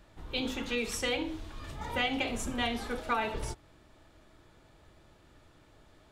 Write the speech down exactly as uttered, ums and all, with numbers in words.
Introducing, then getting some names for private